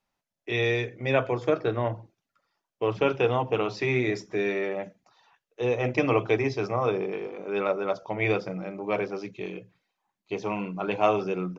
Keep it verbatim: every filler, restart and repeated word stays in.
Eh, mira, por suerte no, por suerte no, pero sí, este, eh, entiendo lo que dices, ¿no? De, de la- de las comidas en, en lugares así que, que son alejados del,